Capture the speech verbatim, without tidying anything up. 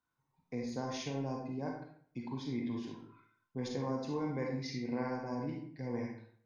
Ezaxolatiak ikusi dituzu, beste batzuen berri zirrararik gabeak.